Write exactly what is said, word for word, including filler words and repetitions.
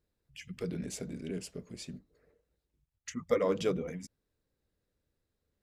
Tu peux pas donner ça à des élèves, c'est pas possible. Tu peux pas leur dire de réviser.